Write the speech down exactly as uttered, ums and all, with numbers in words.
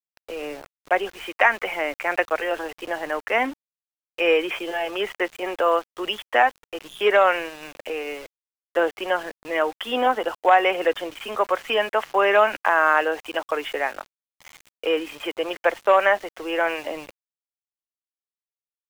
eh, varios visitantes eh, que han recorrido los destinos de Neuquén. Eh, diecinueve mil setecientos turistas eligieron eh, los destinos neuquinos, de los cuales el ochenta y cinco por ciento fueron a los destinos cordilleranos. Eh, diecisiete mil personas estuvieron en